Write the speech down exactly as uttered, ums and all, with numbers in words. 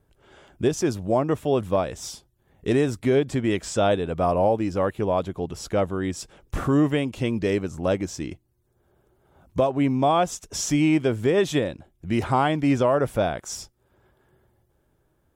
This is wonderful advice. It is good to be excited about all these archaeological discoveries proving King David's legacy. But we must see the vision behind these artifacts.